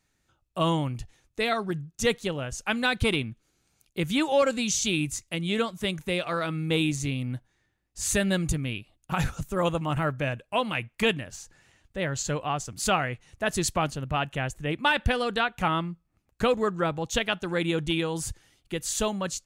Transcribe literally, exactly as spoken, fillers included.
Owned. They are ridiculous. I'm not kidding. If you order these sheets and you don't think they are amazing, send them to me. I will throw them on our bed. Oh my goodness. They are so awesome. Sorry, that's who's sponsoring the podcast today. my pillow dot com, code word rebel. Check out the radio deals. You get so much